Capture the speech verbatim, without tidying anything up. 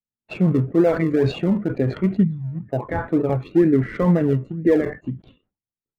Une de polarisation peut être utilisée pour cartographier le champ magnétique galactique.